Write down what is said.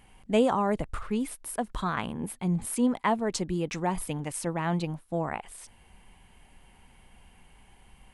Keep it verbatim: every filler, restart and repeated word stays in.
They are the priests of pines and seem ever to be addressing the surrounding forest.